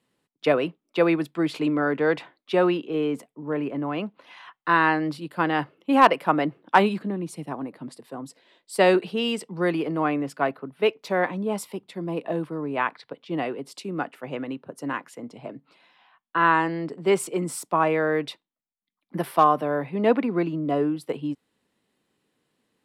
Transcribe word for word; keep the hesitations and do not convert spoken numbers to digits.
Joey. Joey was brutally murdered. Joey is really annoying. And you kind of, he had it coming. I, you can only say that when it comes to films. So he's really annoying this guy called Victor. And yes, Victor may overreact, but you know, it's too much for him and he puts an axe into him. And this inspired the father, who nobody really knows that he's